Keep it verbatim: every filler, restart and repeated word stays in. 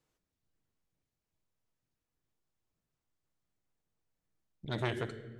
Ok, fait que